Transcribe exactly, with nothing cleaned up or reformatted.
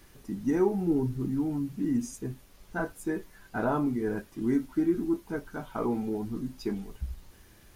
Ati “Jyewe umuntu yumvise ntatse arambwira ati ‘wikwirirwa utaka hari umuntu ubikemura’.